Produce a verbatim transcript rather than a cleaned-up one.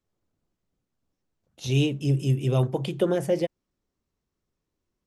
Sí, y, y- y va un poquito más allá.